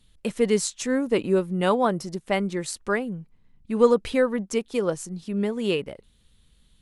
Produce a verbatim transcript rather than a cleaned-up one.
If it is true that you have no one to defend your spring, you will appear ridiculous and humiliated.